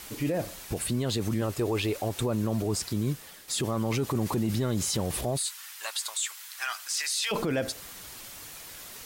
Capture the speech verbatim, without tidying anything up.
populaire. Pour finir, j'ai voulu interroger Antoine Lambroschini sur un enjeu que l'on connaît bien ici en France, l'abstention. Alors, c'est sûr que l'abstention...